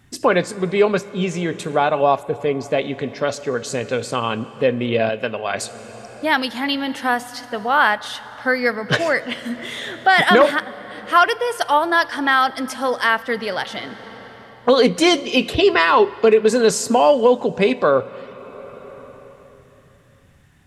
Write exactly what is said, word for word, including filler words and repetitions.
At this point, it would be almost easier to rattle off the things that you can trust George Santos on than the uh, than the lies. Yeah, and we can't even trust the watch per your report. But um, nope. how, how did this all not come out until after the election? Well, it did. It came out, but it was in a small local paper.